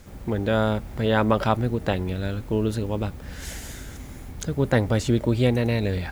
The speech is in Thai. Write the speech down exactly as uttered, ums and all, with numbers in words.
เหมือนจะพยายามบังคับให้กูแต่งอย่างแล้วกูรู้สึกว่าแบบถ้ากูแต่งไปชีวิตกูเหี้ยแน่ๆเลยอะ